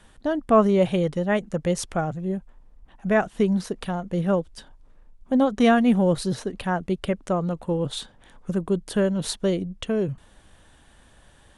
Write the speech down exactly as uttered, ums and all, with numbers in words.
Don't bother your head, it ain't the best part of you, about things that can't be helped. We're not the only horses that can't be kept on the course, with a good turn of speed too.